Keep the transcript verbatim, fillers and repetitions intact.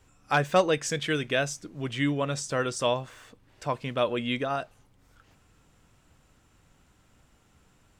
I felt like since you're the guest, would you want to start us off talking about what you got?